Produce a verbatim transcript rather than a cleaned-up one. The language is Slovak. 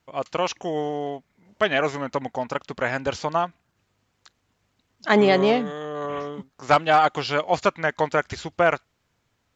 A trošku úplne nerozumiem tomu kontraktu pre Hendersona. Ani ja nie. Za mňa akože ostatné kontrakty super,